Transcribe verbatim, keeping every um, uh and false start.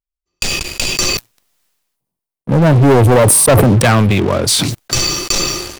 And then here's what that second downbeat was.